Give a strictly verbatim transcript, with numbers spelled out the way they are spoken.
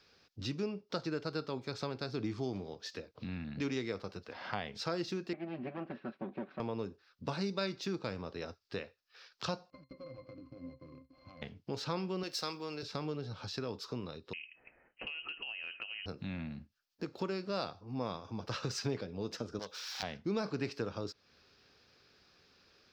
自分たちで立てたお客様に対するリフォームをして、うん、で売り上げを立てて、はい、最終的に自分たちのお客様の売買仲介までやって買ったところまたリフォームをする、はい、もうさんぶんのいち、さんぶんのいち、さんぶんのいちの柱を作んないと、うん、でこれが、まあ、またハウスメーカーに戻っちゃうんですけど、はい、うまくできてるハウス